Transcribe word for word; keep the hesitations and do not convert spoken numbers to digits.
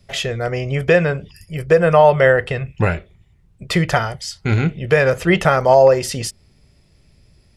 I mean, you've been an you've been an All-American, right? Two times. Mm-hmm. You've been a three-time All A C C.